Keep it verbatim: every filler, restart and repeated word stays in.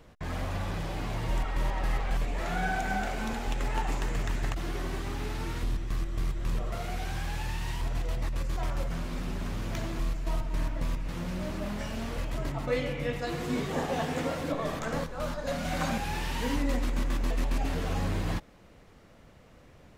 Apa yang sakit?